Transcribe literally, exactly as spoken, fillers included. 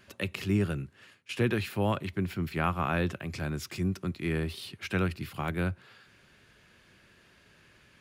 erklären. Stellt euch vor, ich bin fünf Jahre alt, ein kleines Kind und ich stelle euch die Frage,